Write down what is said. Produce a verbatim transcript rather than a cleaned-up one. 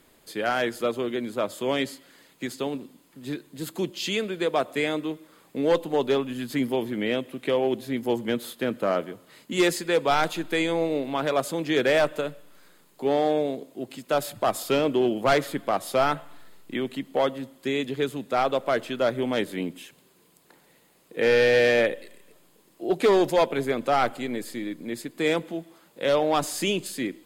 sociais, das organizações que estão di- discutindo e debatendo um outro modelo de desenvolvimento, que é o desenvolvimento sustentável. E esse debate tem um, uma relação direta com o que está se passando, ou vai se passar, e o que pode ter de resultado a partir da Rio mais vinte. É, o que eu vou apresentar aqui nesse, nesse tempo é uma síntese